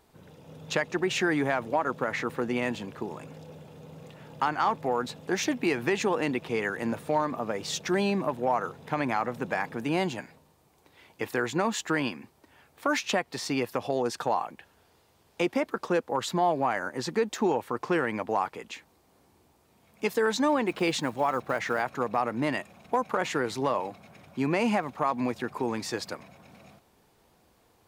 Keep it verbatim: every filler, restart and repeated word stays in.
Check to be sure you have water pressure for the engine cooling. On outboards, there should be a visual indicator in the form of a stream of water coming out of the back of the engine. If there's no stream, first check to see if the hole is clogged. A paper clip or small wire is a good tool for clearing a blockage. If there is no indication of water pressure after about a minute, or pressure is low, you may have a problem with your cooling system.